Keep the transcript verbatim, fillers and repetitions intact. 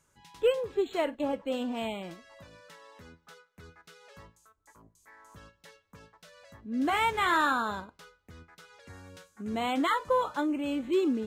Kingfisher कहते हैं। मैना। मैना को अंग्रेजी में